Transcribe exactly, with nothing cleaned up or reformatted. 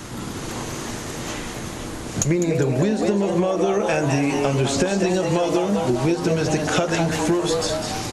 Meaning the wisdom of mother and the understanding of mother. The wisdom is the cutting first